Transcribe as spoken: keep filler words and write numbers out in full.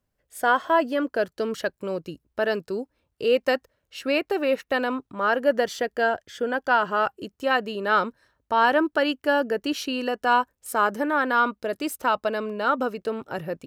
साहाय्यं कर्तुं शक्नोति, परन्तु एतत् श्वेतवेष्टनं, मार्गदर्शक शुनकाः इत्यादीनां पारम्परिक गतिशीलता साधनानां प्रतिस्थापनं न भवितुम् अर्हति।